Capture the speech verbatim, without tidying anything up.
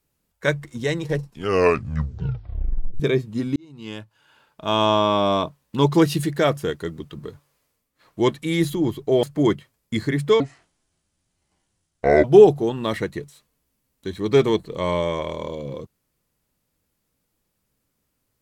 Как я не хотел разделение, а, но классификация как будто бы. Вот Иисус, Он Господь и Христос, а Бог, Он наш Отец. То есть вот это вот... А,